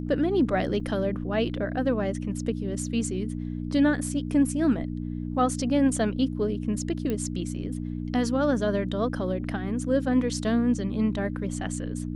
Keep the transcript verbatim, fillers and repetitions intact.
but many brightly colored white or otherwise conspicuous species do not seek concealment, whilst again some equally conspicuous species, as well as other dull-colored kinds, live under stones and in dark recesses.